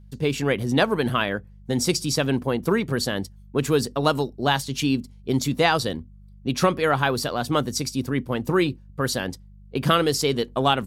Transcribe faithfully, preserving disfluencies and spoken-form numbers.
participation rate has never been higher than sixty-seven point three percent, which was a level last achieved in two thousand. The Trump-era high was set last month at sixty-three point three percent. Economists say that a lot of